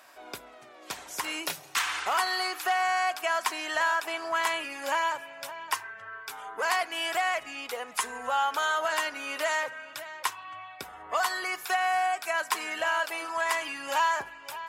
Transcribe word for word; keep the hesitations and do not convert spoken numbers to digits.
See, only fake girls be loving when you have. When you ready, them two armor when you ready. Only fake girls be loving when you have.